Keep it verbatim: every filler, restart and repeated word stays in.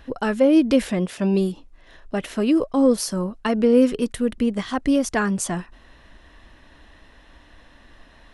who are very different from me. But for you also, I believe it would be the happiest answer.